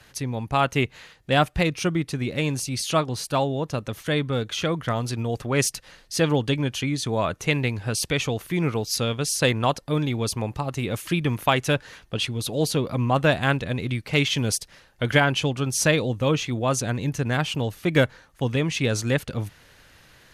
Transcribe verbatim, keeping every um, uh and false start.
Mompati. They have paid tribute to the A N C struggle stalwart at the Vryburg Showgrounds in Northwest. Several dignitaries who are attending her special funeral service say not only was Mompati a freedom fighter, but she was also a mother and an educationist. Her grandchildren say although she was an international figure, for them she has left a